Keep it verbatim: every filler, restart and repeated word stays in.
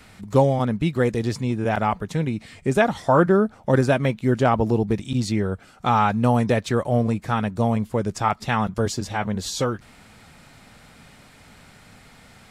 go on and be great. They just needed that opportunity. Is that harder, or does that make your job a little bit easier, uh, knowing that you're only kind of going for the top talent versus having to search?